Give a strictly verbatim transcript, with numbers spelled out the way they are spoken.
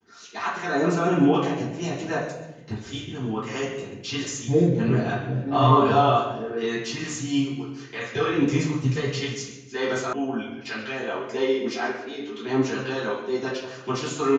يعني حتى كان ايام زمان المواجهه كان فيها كده، كان في كده مواجهات، كانت تشيلسي هي كان اه كانت فيها اه هيبه. آه، تشيلسي و... يعني في الدوري الانجليزي كنت تلاقي تشيلسي، تلاقي مثلا بول شغاله، وتلاقي مش عارف ايه توتنهام شغاله، وتلاقي ده ش- مانشستر